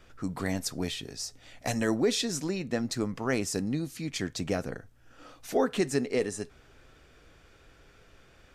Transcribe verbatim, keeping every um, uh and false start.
who grants wishes, and their wishes lead them to embrace a new future together. Four Kids and It is a